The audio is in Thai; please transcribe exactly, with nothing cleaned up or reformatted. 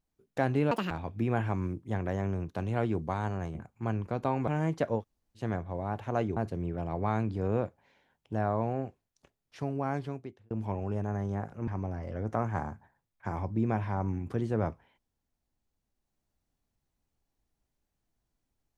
การที่เราหาฮ็อบบี้มาทำอย่างใดอย่างหนึ่งตอนที่เราอยู่บ้านอะไรเงี้ยมันก็ต้องแบบน่าจะโอเคใช่ไหมเพราะว่าถ้าเราอยู่อาจจะมีเวลาว่างเยอะแล้วช่วงว่างช่วงปิดเทอมของโรงเรียนอะไรเงี้ยเราทำอะไรเราก็ต้องหาหาฮ็อบบี้มาทำเพื่อที่จะแบบ